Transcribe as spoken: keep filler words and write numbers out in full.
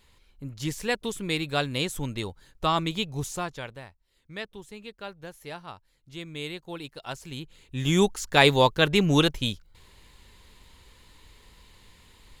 जिसलै तुस मेरी गल्ल नेईं सुनदे ओ तां मिगी गुस्सा चढ़दा ऐ। में तुसें गी कल्ल दस्सेआ हा जे मेरे कोल इक असली ल्यूक स्काईवॉकर दी मूरत ही।